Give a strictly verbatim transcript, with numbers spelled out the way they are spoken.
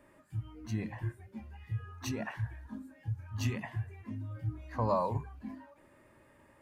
Yeah, yeah, yeah. Hello.